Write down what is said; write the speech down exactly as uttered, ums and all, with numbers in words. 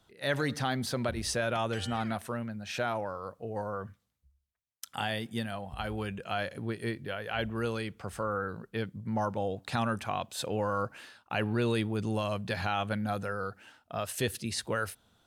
every time somebody said, oh, there's not enough room in the shower, or I, you know, I would, I, I'd really prefer it, marble countertops, or I really would love to have another uh, fifty square